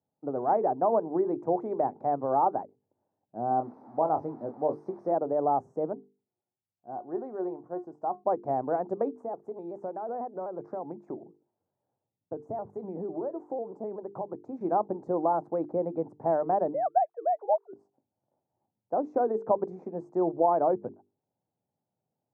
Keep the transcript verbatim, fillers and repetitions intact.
under the radar. No one really talking about Canberra, are they? Um, one, I think, it was six out of their last seven. Uh, really, really impressive stuff by Canberra. And to beat South Sydney, yes, I know they had no Latrell Mitchell. But South Sydney, who were the form team in the competition up until last weekend against Parramatta, now back-to-back losses, does show this competition is still wide open.